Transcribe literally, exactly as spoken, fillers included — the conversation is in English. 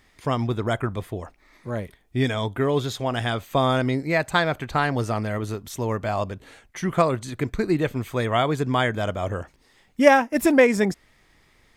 from with the record before. Right. You know, Girls Just Want to Have Fun. I mean, yeah, Time After Time was on there. It was a slower ballad, but True Colors is a completely different flavor. I always admired that about her. Yeah, it's amazing.